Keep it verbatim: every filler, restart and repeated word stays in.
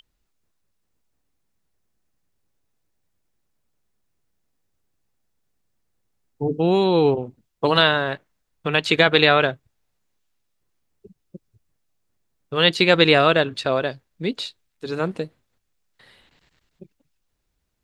Uh, una, una chica peleadora. Una chica peleadora, luchadora. Mitch, interesante.